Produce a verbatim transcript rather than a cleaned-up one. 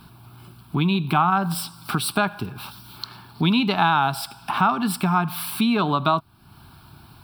We need God's perspective. We need to ask, how does God feel about